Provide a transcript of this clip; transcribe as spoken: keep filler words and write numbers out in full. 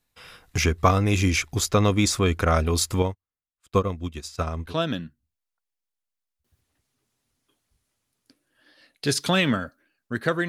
že Pán Ježiš ustanoví svoje kráľovstvo, v ktorom bude sám. Clement. Disclaimer. Recovering